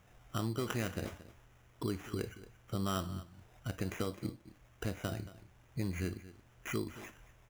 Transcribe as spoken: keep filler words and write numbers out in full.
Amgylchiadau, gweithwyr, fy mam, ac yn tlodi pethau, unrhyw, trws.